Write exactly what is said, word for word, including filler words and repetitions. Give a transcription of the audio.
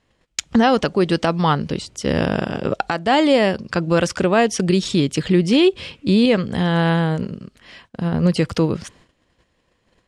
Да, вот такой идет обман. То есть, а далее как бы раскрываются грехи этих людей и ну, тех, кто